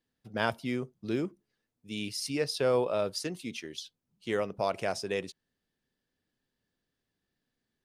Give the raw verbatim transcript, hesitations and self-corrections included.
Matthew Liu, the C S O of SynFutures, here on the podcast today to